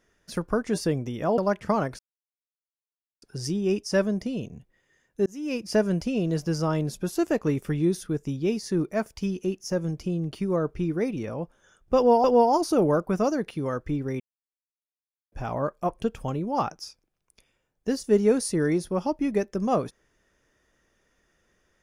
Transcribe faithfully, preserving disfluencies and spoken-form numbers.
Thanks for purchasing the Electronics Z eight seventeen. The Z eight seventeen is designed specifically for use with the Yaesu F T eight seventeen Q R P radio, but will, will also work with other Q R P radio power up to twenty watts. This video series will help you get the most